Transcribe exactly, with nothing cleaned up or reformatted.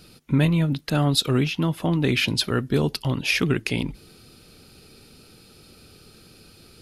Many of the town's original foundations were built on sugar cane.